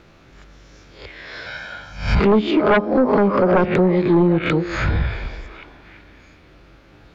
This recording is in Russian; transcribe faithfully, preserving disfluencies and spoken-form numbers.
Включи, как куколка готовит на ютуб.